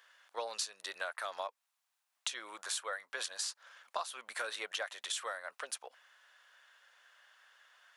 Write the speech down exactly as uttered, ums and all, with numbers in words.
Rowlandson did not come up to the swearing business, possibly because he objected to swearing on principle.